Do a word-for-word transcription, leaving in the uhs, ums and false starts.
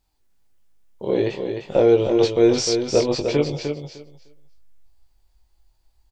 Uy, a ver, ¿nos puedes dar las opciones?